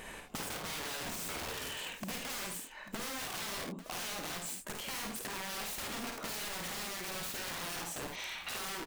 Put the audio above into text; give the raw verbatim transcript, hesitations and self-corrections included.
Because we're all, all of us, the kids and us, how much we're going to share a house and how